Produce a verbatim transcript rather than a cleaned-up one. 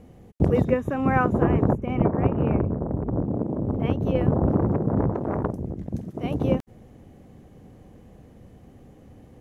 Please go somewhere else. I am standing right here. Thank you. Thank you.